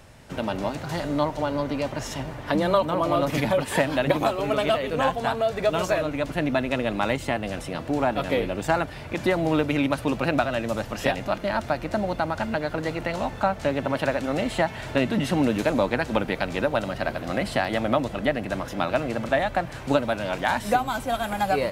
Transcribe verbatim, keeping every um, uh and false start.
Teman-teman, itu hanya nol koma nol tiga persen. Hanya nol koma nol tiga persen dari jumlah penduduk kita itu data. nol koma nol tiga persen dibandingkan dengan Malaysia, dengan Singapura, dengan okay. Darussalam. Itu yang melebihi lima sampai sepuluh persen, bahkan ada lima belas persen. Ya. Itu artinya apa? Kita mengutamakan tenaga kerja kita yang lokal, tenaga kita masyarakat Indonesia. Dan itu justru menunjukkan bahwa kita keberpihakan kita kepada masyarakat Indonesia yang memang bekerja dan kita maksimalkan dan kita berdayakan, bukan kepada tenaga kerja asing. Gamal, silakan menanggapi.